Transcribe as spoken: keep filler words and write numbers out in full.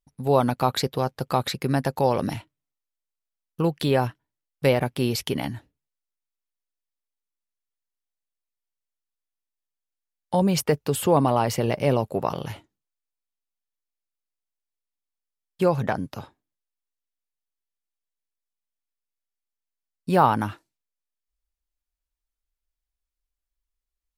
vuonna kaksituhattakaksikymmentäkolme. Lukija Veera Kiiskinen. Omistettu suomalaiselle elokuvalle. Johdanto. Jaana.